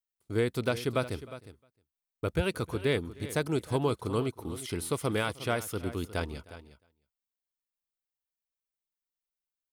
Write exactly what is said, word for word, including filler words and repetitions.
ותודה שבאתם. בפרק הקודם הצגנו את הומו אקונומיקוס של סוף המאה ה-תשע עשרה בבריטניה.